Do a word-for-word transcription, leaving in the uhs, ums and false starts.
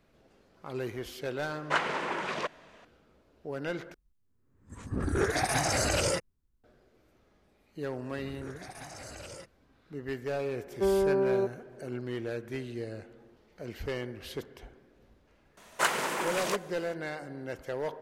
عليه السلام ونلتقي يومين ببداية السنة الميلادية ألفين وستة، ولا بد لنا أن نتوقف